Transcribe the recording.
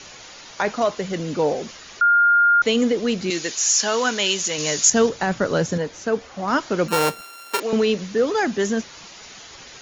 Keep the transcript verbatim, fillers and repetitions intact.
I call it the hidden gold. Thing that we do that's so amazing, it's so effortless, and it's so profitable. But when we build our business